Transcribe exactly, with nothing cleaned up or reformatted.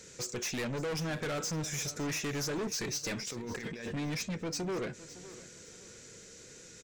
Члены должны опираться на существующие резолюции с тем, чтобы укреплять нынешние процедуры.